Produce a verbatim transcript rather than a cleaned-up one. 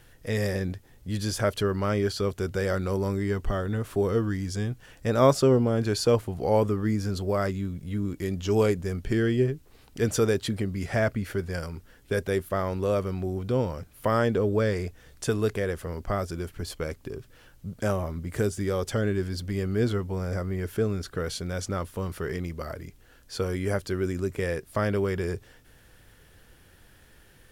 And you just have to remind yourself that they are no longer your partner for a reason. And also remind yourself of all the reasons why you, you enjoyed them, period. And so that you can be happy for them that they found love and moved on. Find a way to look at it from a positive perspective. Um, because the alternative is being miserable and having your feelings crushed, and that's not fun for anybody. So you have to really look at, find a way to